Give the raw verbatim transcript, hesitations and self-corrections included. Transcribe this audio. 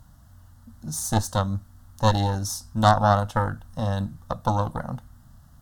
system that is not monitored and below ground.